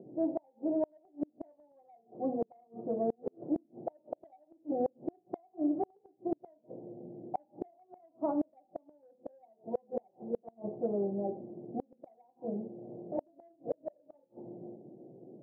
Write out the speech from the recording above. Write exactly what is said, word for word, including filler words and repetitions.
Just like, you know, be careful when, like, when you're buying souvenirs. That's for everything. It's just fun, even if it's just like a certain little comment that someone will say, like, we'll be like, you don't know, silly, and like, you just start laughing. Like,